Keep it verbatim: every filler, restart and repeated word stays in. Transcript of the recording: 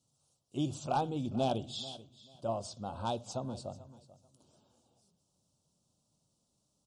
Ich freue mich närrisch, dass wir heute zusammen sind.